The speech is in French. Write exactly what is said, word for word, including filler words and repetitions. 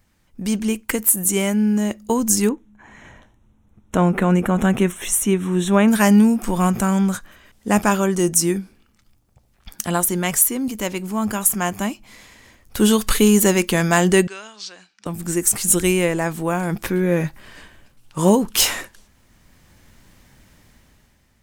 biblique quotidienne audio. Donc, on est content que vous puissiez vous joindre à nous pour entendre la parole de Dieu. Alors, c'est Maxime qui est avec vous encore ce matin, toujours prise avec un mal de gorge, donc vous excuserez la voix un peu euh, rauque.